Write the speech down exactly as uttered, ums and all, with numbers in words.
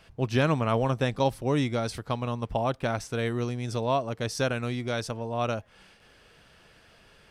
Well, gentlemen, I want to thank all four of you guys for coming on the podcast today. It really means a lot. Like I said, I know you guys have a lot of